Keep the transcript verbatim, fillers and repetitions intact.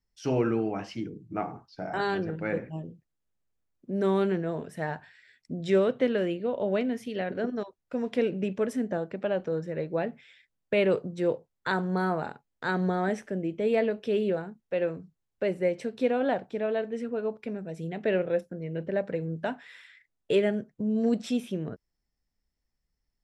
solo, vacío. No, o sea, Ah, no se no, puede. total. No, no, no, o sea, yo te lo digo, o bueno, sí, la verdad no, como que di por sentado que para todos era igual, pero yo amaba, amaba Escondite y a lo que iba, pero pues de hecho quiero hablar, quiero hablar de ese juego que me fascina, pero respondiéndote la pregunta, eran muchísimos.